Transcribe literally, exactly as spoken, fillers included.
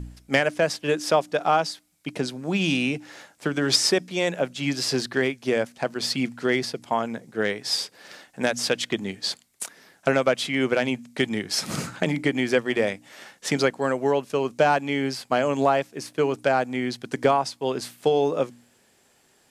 manifested itself to us because we, through the recipient of Jesus' great gift, have received grace upon grace. And that's such good news. I don't know about you, but I need good news. I need good news every day. It seems like we're in a world filled with bad news. My own life is filled with bad news, but the gospel is full of